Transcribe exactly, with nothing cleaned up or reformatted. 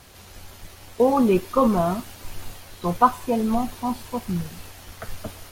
Au les communs sont partiellement transformés.